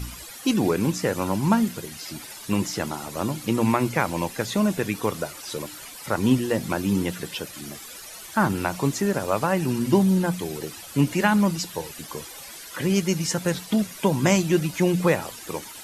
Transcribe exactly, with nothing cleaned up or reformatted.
I due non si erano mai presi, non si amavano e non mancavano occasione per ricordarselo, fra mille maligne frecciatine. Anna considerava Weil un dominatore, un tiranno dispotico. Crede di saper tutto meglio di chiunque altro.